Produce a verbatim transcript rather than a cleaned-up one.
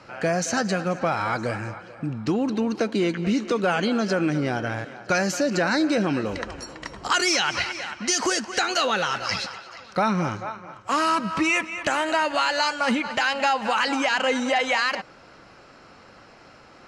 कैसा जगह पर आ गए हैं, दूर दूर तक एक भी तो गाड़ी नजर नहीं आ रहा है, कैसे जाएंगे हम लोग। अरे यार देखो एक टांगा वाला आ रहा है। कहाँ? अबे टांगा वाला नहीं टांगा वाली आ रही है यार।